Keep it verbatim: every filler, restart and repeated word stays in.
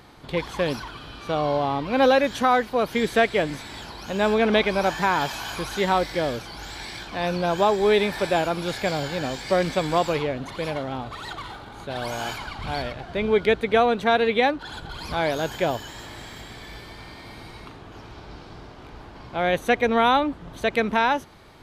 kicks in. So um, I'm gonna let it charge for a few seconds, and then we're gonna make another pass to see how it goes. And uh, while we're waiting for that, I'm just gonna, you know, burn some rubber here and spin it around. So, uh, alright, I think we're good to go and try it again. Alright, let's go. Alright, second round, second pass.